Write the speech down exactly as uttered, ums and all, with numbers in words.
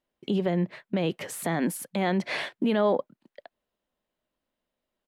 even make sense. And, you know,